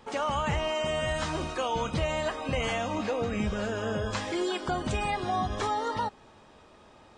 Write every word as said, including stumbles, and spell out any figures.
cho em cầu tre lắc lẻo đôi bờ.